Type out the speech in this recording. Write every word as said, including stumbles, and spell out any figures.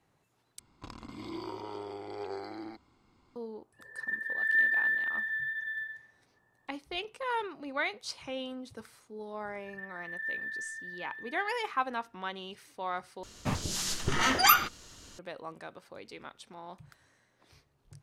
Oh, come for lucky about now. I think um, we won't change the flooring or anything just yet. We don't really have enough money for a full... a bit longer before we do much more.